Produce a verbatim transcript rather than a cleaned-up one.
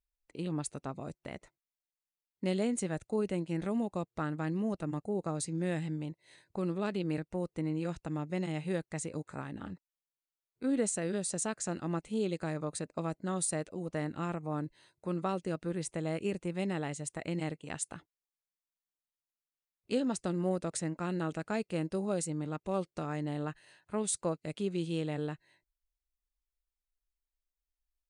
ilmastotavoitteet. Ne lensivät kuitenkin romukoppaan vain muutama kuukausi myöhemmin, kun Vladimir Putinin johtama Venäjä hyökkäsi Ukrainaan. Yhdessä yössä Saksan omat hiilikaivokset ovat nousseet uuteen arvoon, kun valtio pyristelee irti venäläisestä energiasta. Ilmastonmuutoksen kannalta kaikkein tuhoisimmilla polttoaineilla, rusko- ja kivihiilellä,